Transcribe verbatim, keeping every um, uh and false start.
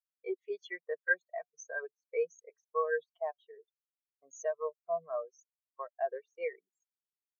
It featured the first episode Space Explorers captured and several promos for other series.